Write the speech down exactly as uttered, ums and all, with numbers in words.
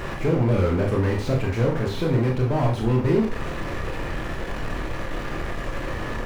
Joe Miller never made such a joke as sending it to Bob's will be.